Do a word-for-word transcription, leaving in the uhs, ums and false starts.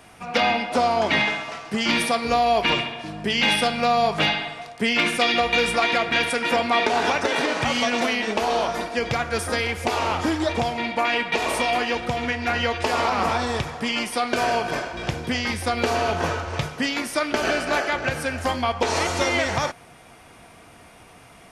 Downtown, peace and love, peace and love. Peace and love is like a blessing from above. But if you deal with war, you got to stay far. Come by bus or you come in your car. Peace and love, peace and love. Peace and love is like a blessing from above.